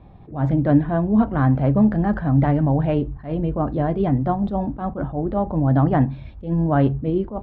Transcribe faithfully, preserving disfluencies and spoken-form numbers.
華盛頓向烏克蘭提供更加強大嘅武器。喺美國有一啲人當中，包括好多共和黨人，認為美國